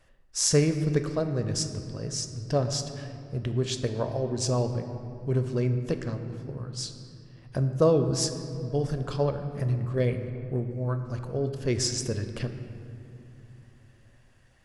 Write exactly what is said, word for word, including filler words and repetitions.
Save for the cleanliness of the place, the dust, into which they were all resolving, would have lain thick on the floors, and those, both in color and in grain, were worn like old faces that had kept